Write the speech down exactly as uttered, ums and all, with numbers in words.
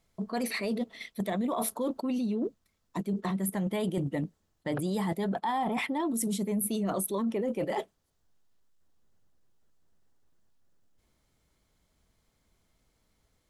فكري في حاجة، فتعملوا أفكار كل يوم، هتبقى هتستمتعي جدا. فدي هتبقى رحلة بصي مش هتنسيها أصلا كده كده.